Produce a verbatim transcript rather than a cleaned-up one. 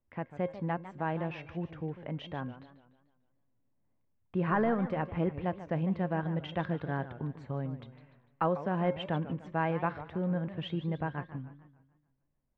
K Z Natzweiler-Struthof entstand. Die Halle und der Appellplatz dahinter waren mit Stacheldraht umzäunt. Außerhalb standen zwei Wachtürme und verschiedene Baracken.